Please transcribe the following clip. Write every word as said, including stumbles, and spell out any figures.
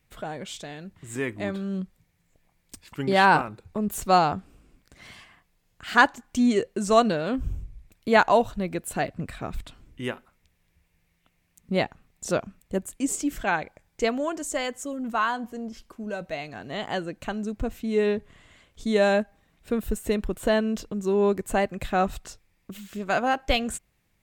Frage stellen. Sehr gut. Ähm, ich bin ja, gespannt. Ja, und zwar hat die Sonne ja auch eine Gezeitenkraft. Ja. Ja, so. Jetzt ist die Frage. Der Mond ist ja jetzt so ein wahnsinnig cooler Banger, ne? Also kann super viel hier fünf bis zehn Prozent und so Gezeitenkraft. Was denkst du?